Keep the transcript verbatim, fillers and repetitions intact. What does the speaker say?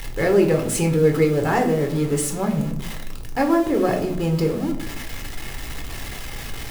really don't seem to agree with either of you this morning. I wonder what you've been doing.